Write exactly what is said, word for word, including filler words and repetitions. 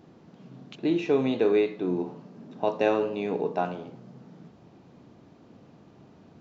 Please Show Me The Way to Hotel New Otani